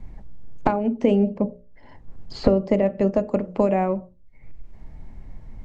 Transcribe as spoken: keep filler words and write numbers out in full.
há um tempo. Sou terapeuta corporal.